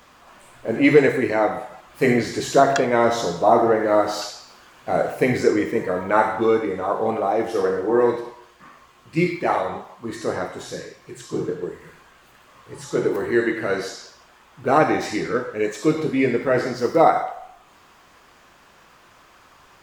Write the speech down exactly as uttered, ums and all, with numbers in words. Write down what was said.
And even if we have things distracting us or bothering us, uh, things that we think are not good in our own lives or in the world, deep down, we still have to say, it's good that we're here. It's good that we're here because God is here, and it's good to be in the presence of God.